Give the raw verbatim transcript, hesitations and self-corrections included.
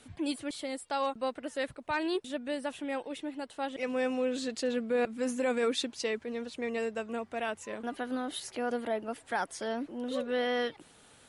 nic mu się nie stało, bo pracuję w kopalni, żeby zawsze miał uśmiech na twarzy. Ja mojemu życzę, żeby wyzdrowiał szybciej, ponieważ miał niedawno operację. Na pewno wszystkiego dobrego w pracy, żeby